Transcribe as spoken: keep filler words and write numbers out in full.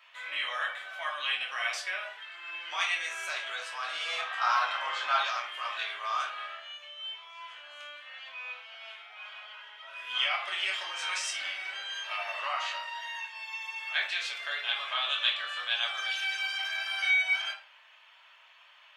New York, formerly Nebraska. My name is Saeed Rezvani, and originally I'm from Iran. Я приехал из России, uh, Russia. I'm Joseph Curtin. I'm a violin maker from Ann Arbor, Michigan.